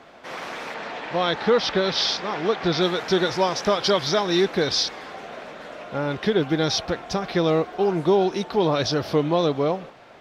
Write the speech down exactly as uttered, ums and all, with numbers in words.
by Kurskas. That looked as if it took its last touch off Zaliukas, and could have been a spectacular own goal equaliser for Motherwell.